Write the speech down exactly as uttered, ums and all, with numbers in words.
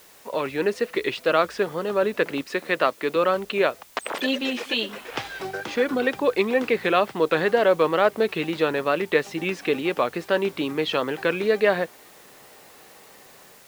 और यूनिसेफ के इश्तराक से होने वाली तकरीब से खिताब के दौरान किया। B B C Shoaib Malik को इंग्लैंड के खिलाफ मुत्तहिदा अरब अमारात में खेली जाने वाली टेस्ट सीरीज के लिए पाकिस्तानी टीम में शामिल कर लिया गया है।